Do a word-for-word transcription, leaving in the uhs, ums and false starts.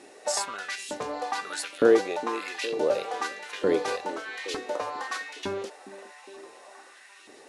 Smooth. It was a very good play. Very good.